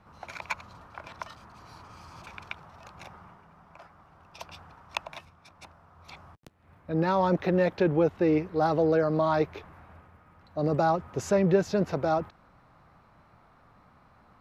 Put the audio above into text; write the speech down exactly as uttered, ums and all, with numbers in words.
And now I'm connected with the lavalier mic. I'm about the same distance, about